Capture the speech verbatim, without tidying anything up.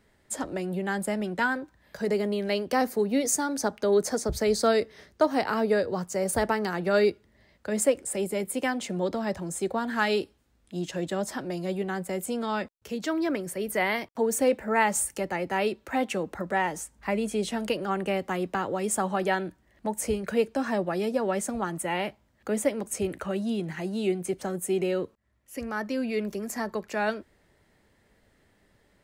七名遇難者名單，佢哋嘅年齡介乎於三十到七十四歲，都係亞裔或者西班牙裔。據悉，死者之間全部都係同事關係。而除咗七名嘅遇難者之外，其中一名死者 Jose Perez 嘅弟弟 Pedro Perez 係呢次槍擊案嘅第八位受害人。目前佢亦都係唯一一位生還者。據悉，目前佢依然喺醫院接受治療。聖馬刁縣警察局長